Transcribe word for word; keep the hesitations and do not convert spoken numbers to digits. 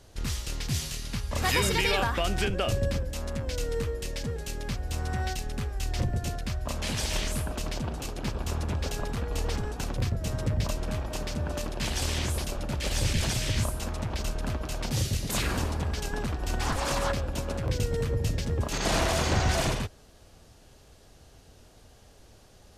準備は万全だ。